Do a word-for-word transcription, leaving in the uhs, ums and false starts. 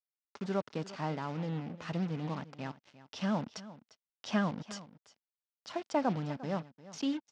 부드럽게 잘 나오는 발음이 되는 것 같아요. count, count. 철자가 뭐냐고요? C,